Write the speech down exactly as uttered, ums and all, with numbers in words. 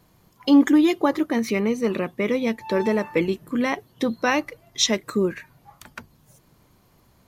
Incluye cuatro canciones del rapero y actor de la película Tupac Shakur.